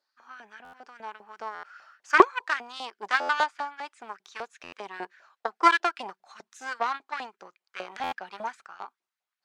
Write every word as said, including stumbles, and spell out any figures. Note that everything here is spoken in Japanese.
ああ、なるほどなるほど。その他に宇田川さんがいつも気をつけてる送る時のコツ、ワンポイントって何かありますか？